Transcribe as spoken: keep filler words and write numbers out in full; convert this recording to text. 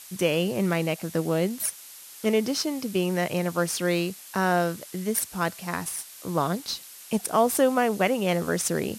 day in my neck of the woods. In addition to being the anniversary of this podcast launch, it's also my wedding anniversary.